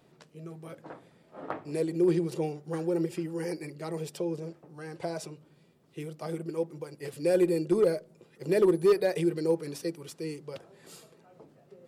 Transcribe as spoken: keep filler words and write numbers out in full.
you know, but Nelly knew he was going to run with him. If he ran and got on his toes and ran past him, he would have thought he would have been open. But if Nelly didn't do that, if Nelly would have did that, he would have been open and the safety would have stayed. But